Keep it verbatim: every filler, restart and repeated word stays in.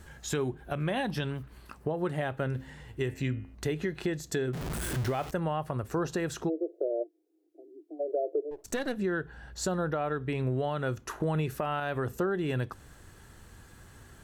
So imagine what would happen if you take your kids to drop them off on the first day of school this fall, and you find out that instead of your son or daughter being one of twenty-five or thirty in a